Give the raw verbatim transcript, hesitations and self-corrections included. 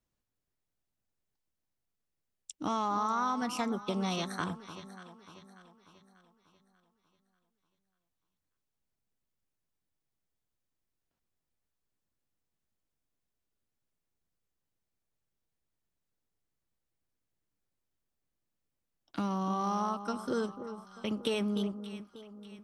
อ๋อมันสนุกยังไงอะคะอ๋อก็คือเป็นเกมยิง